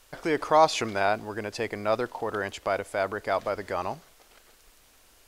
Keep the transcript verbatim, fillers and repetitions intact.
Directly across from that, we're going to take another quarter inch bite of fabric out by the gunnel.